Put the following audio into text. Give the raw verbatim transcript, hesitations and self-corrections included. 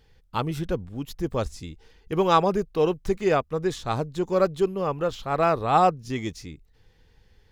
আমি সেটা বুঝতে পারছি এবং আমাদের তরফ থেকে আপনাদের সাহায্য করার জন্য আমরা সারারাত জেগেছি।